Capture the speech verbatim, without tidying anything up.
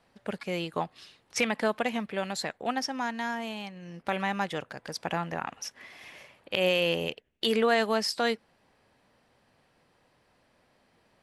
porque digo, si me quedo, por ejemplo, no sé, una semana en Palma de Mallorca, que es para donde vamos, eh, y luego estoy